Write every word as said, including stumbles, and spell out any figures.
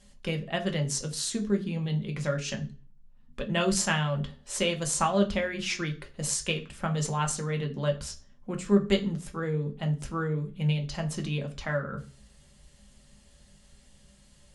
gave evidence of superhuman exertion, but no sound, save a solitary shriek, escaped from his lacerated lips, which were bitten through and through in the intensity of terror.